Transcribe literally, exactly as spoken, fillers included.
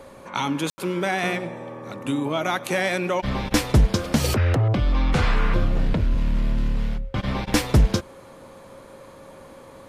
I'm just a man, I do what I can, don't